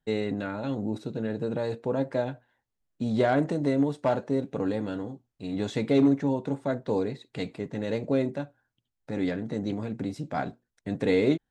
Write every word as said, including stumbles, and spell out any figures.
Eh, nada, un gusto tenerte otra vez por acá y ya entendemos parte del problema, ¿no? Y yo sé que hay muchos otros factores que hay que tener en cuenta, pero ya lo entendimos el principal. Entre ellos,